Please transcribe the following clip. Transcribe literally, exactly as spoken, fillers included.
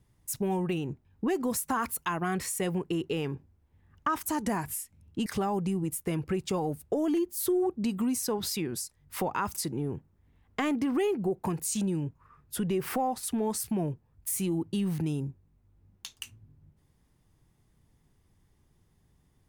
small rain wey go start around seven a m After that, e cloudy with temperature of only two degrees Celsius for afternoon, and the rain go continue to dey fall small small till evening.